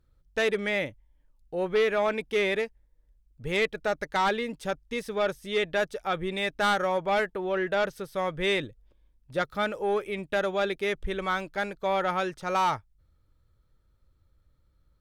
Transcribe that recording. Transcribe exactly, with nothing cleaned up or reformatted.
सत्तरिमे, Oberon केर भेँट तत्कालीन छत्तीस वर्षीय डच अभिनेता रॉबर्ट वोल्डर्स सँ भेल जखन ओ इंटरवल के फिल्मांकन कऽ रहल छलाह।